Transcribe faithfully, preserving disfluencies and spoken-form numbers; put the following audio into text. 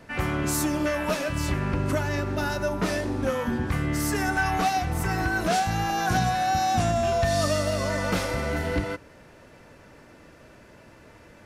Silhouettes crying by the window, silhouettes in love.